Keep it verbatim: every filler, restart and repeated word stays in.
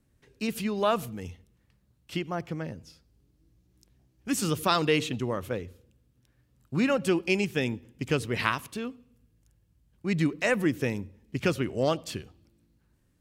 If you love me, keep my commands. This is a foundation to our faith. We don't do anything because we have to. We do everything because we want to.